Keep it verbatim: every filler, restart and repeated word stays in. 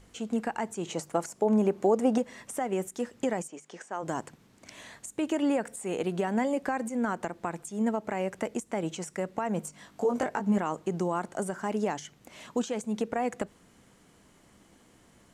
защитника Отечества вспомнили подвиги советских и российских солдат. Спикер лекции – региональный координатор партийного проекта «Историческая память» контр-адмирал Эдуард Захарьяш. Участники проекта